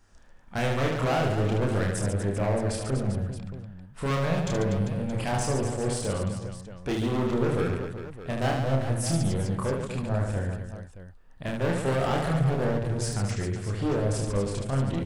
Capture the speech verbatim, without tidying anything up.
I am right glad of the deliverance out of your dolorous prisoner. For a man told me in the castle of four stones that you were delivered, and that man had seen you in the court of King Arthur. And therefore I come hither into this country, for here I suppose to find you.